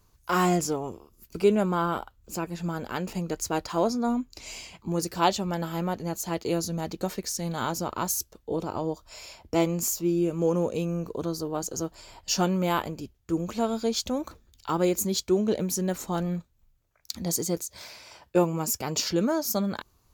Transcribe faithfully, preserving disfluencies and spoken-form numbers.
Also, beginnen wir mal, sage ich mal, an Anfang der zweitausender. Musikalisch war meine Heimat in der Zeit eher so mehr die Gothic-Szene, also Asp oder auch Bands wie Mono Incorporated oder sowas. Also schon mehr in die dunklere Richtung, aber jetzt nicht dunkel im Sinne von, das ist jetzt irgendwas ganz Schlimmes, sondern